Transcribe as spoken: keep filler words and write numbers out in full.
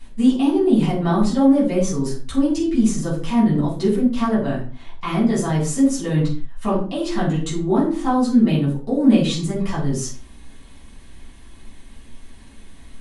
The enemy had mounted on their vessels twenty pieces of cannon of different caliber, and, as I have since learned, from eight hundred to one thousand men of all nations and colours.